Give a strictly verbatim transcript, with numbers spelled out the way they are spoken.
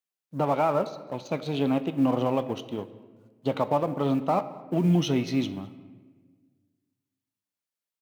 De vegades, el sexe genètic no resol la qüestió, ja que poden presentar un mosaïcisme.